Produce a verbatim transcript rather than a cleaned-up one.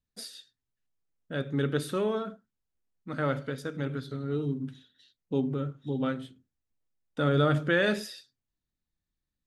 É, primeira pessoa. Na real, F P S é a primeira pessoa. Eu, boba, bobagem. Então, ele é um F P S.